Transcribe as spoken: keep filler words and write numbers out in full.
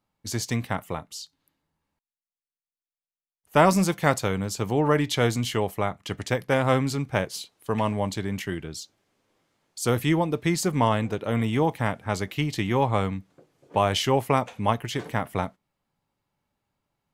existing cat flaps. Thousands of cat owners have already chosen SureFlap to protect their homes and pets from unwanted intruders. So if you want the peace of mind that only your cat has a key to your home, buy a SureFlap microchip cat flap.